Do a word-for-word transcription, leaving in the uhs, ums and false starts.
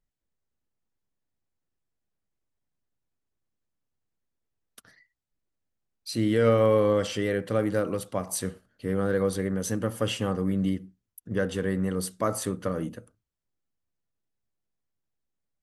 Sì, io sceglierei tutta la vita lo spazio, che è una delle cose che mi ha sempre affascinato, quindi viaggerei nello spazio tutta la vita.